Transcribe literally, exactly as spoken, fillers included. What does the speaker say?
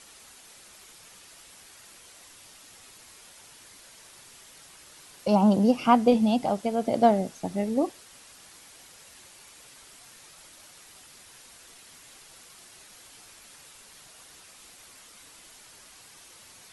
يعني ليك حد هناك او كده تقدر تسافر له؟